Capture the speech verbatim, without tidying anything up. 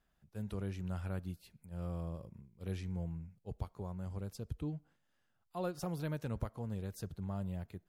tento režim nahradiť režimom opakovaného receptu. Ale samozrejme ten opakovaný recept má nejaké